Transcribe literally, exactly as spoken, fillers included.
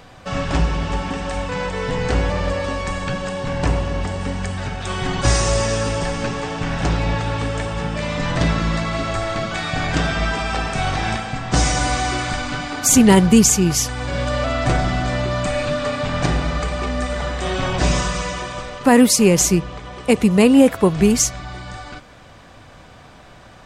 Συναντήσεις. Παρουσίαση. Επιμέλεια εκπομπής